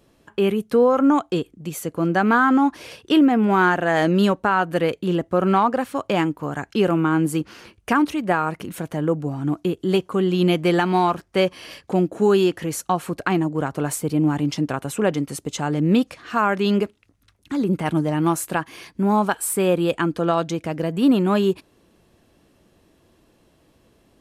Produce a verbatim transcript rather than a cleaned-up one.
e ritorno e, di seconda mano, il memoir Mio padre il pornografo e ancora i romanzi Country Dark, Il fratello buono e Le colline della morte, con cui Chris Offutt ha inaugurato la serie noir incentrata sull'agente speciale Mick Harding. All'interno della nostra nuova serie antologica Gradini noi